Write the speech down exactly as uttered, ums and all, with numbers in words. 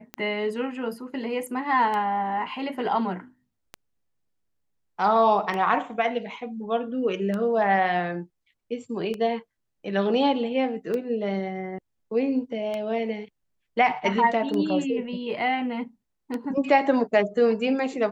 جورج وسوف اللي هي اسمها حلف القمر. اه انا عارفه بقى اللي بحبه برضو اللي هو اسمه ايه ده، الاغنيه اللي هي بتقول آه، وانت وانا. لا يا دي بتاعت ام كلثوم. حبيبي انا. دي بتاعت ام كلثوم دي ماشي، لو